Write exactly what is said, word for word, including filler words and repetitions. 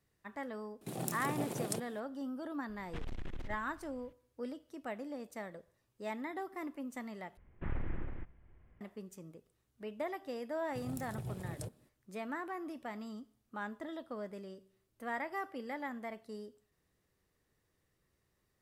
మాటలు ఆయన చెవులలో గింగురుమన్నాయి. రాజు ఉలిక్కిపడి లేచాడు. ఎన్నడూ కనిపించని అనిపించింది. బిడ్డలకేదో అయిందనుకున్నాడు. జమాబందీ పని మంత్రులకు వదిలి త్వరగా పిల్లలందరికీ